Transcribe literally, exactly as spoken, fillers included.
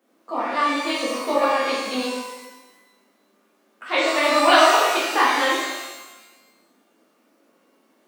ก่อนหน้านี้หนูตัวปกติดีใครจะไปรู้แล้วว่าต้องคิดแบบนั้น